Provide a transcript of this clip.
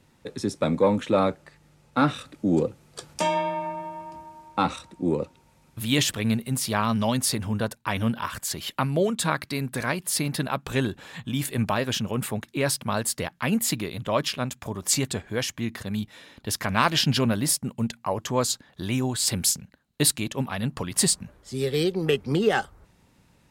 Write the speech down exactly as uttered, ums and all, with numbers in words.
Es ist beim Gongschlag acht Uhr. acht Uhr. Wir springen ins Jahr neunzehnhunderteinundachtzig. Am Montag, den dreizehnten April, lief im Bayerischen Rundfunk erstmals der einzige in Deutschland produzierte Hörspielkrimi des kanadischen Journalisten und Autors Leo Simpson. Es geht um einen Polizisten. Sie reden mit mir.